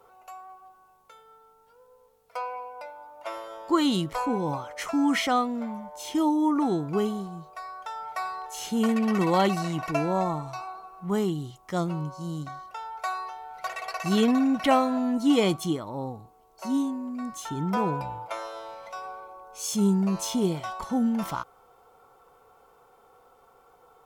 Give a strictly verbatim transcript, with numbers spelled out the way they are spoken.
桂魄初生秋露微，轻罗已薄未更衣。银筝夜久殷勤弄，心切空乏。